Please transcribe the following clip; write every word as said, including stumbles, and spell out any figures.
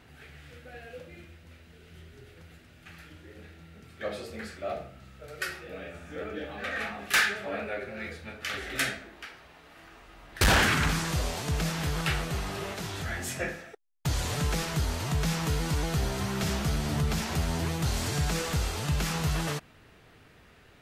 Glaubst du, das Ding ist klar? Freunde, da kann nichts mehr passieren. Scheiße.